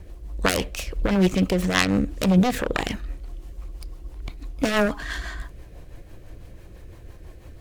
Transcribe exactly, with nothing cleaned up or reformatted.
like when we think of them in a different way. Now,